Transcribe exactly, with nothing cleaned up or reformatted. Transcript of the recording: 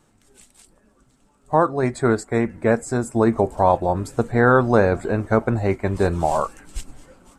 Partly to escape Getz's legal problems, the pair lived in Copenhagen, Denmark.